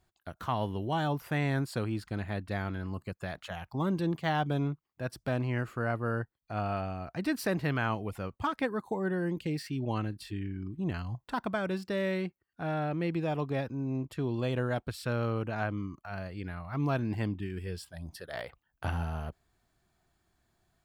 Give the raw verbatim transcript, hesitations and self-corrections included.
a Call of the Wild fan, so he's going to head down and look at that Jack London cabin that's been here forever. Uh, I did send him out with a pocket recorder in case he wanted to, you know, talk about his day. Uh, maybe that'll get into a later episode. I'm, uh, you know, I'm letting him do his thing today. Uh,